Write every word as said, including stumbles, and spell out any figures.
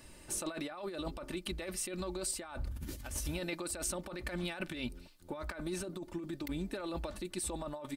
salarial e Alan Patrick deve ser negociado. Assim, a negociação pode caminhar bem. Com a camisa do clube do Inter, Alan Patrick soma nove